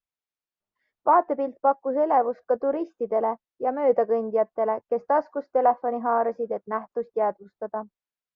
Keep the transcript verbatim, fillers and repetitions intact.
Vaatepilt pakkus elevust ka turistidele ja möödakõndijatele, kes taskust telefoni haarasid, et nähtust jäädvustada.